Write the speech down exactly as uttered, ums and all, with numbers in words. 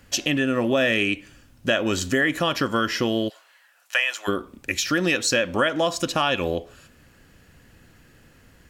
ended in a way that was very controversial. Fans were extremely upset. Bret lost the title.